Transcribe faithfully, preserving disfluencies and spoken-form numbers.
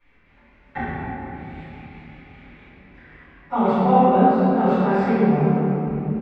Als pobles els passa igual.